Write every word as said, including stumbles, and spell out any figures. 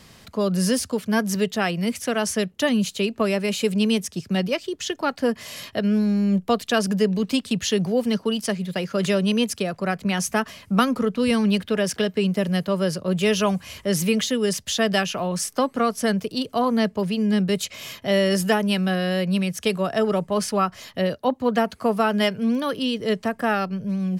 Od zysków nadzwyczajnych coraz częściej pojawia się w niemieckich mediach i przykład podczas gdy butiki przy głównych ulicach, i tutaj chodzi o niemieckie akurat miasta, bankrutują, niektóre sklepy internetowe z odzieżą zwiększyły sprzedaż o sto procent i one powinny być zdaniem niemieckiego europosła opodatkowane. No i taka